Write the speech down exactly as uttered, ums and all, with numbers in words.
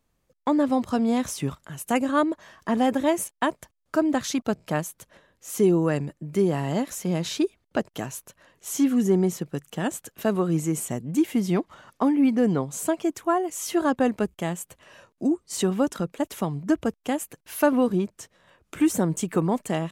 en avant-première sur Instagram à l'adresse arobase comdarchipodcast, C O M D A R C H I podcast. Si vous aimez ce podcast, favorisez sa diffusion en lui donnant cinq étoiles sur Apple Podcast ou sur votre plateforme de podcast favorite, plus un petit commentaire.